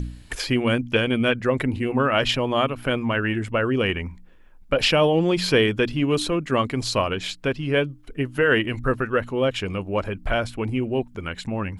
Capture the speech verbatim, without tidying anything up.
He went, then, in that drunken humor I shall not offend my readers by relating, but shall only say that he was so drunk and sottish that he had a very imperfect recollection of what had passed when he awoke the next morning.